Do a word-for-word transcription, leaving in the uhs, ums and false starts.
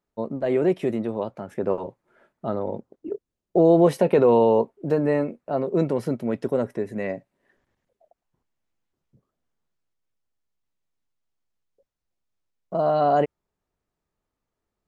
内容で求人情報があったんですけど、あの、応募したけど、全然、あの、うんともすんとも言ってこなくてですね、あーあり